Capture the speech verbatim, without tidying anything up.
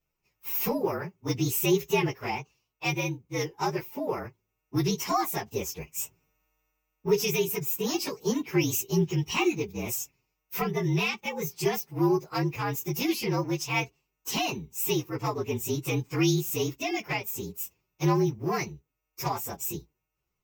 four would be safe Democrat, and then the other four would be toss-up districts, which is a substantial increase in competitiveness from the map that was just ruled unconstitutional, which had ten safe Republican seats and three safe Democrat seats, and only one toss-up seat.